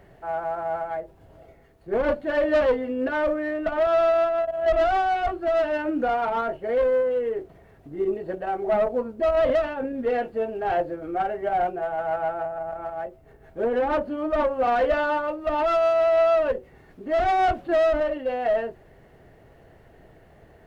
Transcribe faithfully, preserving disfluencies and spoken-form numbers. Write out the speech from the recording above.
Sökeleyin ağzımda şey Din İslam kalkızdayım versin nazım marjanay Resulallah ya Allah deyip söylesin